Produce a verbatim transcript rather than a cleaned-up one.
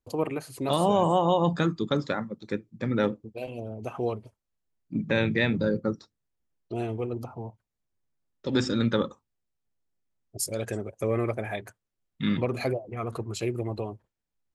يعتبر لف في اه نفسه يعني. اه اه اه كلته كلته يا عم قبل كده، جامد قوي. ده ده حوار ده. ده جامد، ايوه كلته. ما بقول لك ده حوار. طب اسال انت بقى. اسالك انا بقى، طب انا اقول لك على حاجه، امم. برضه حاجه ليها علاقه بمشاريب رمضان.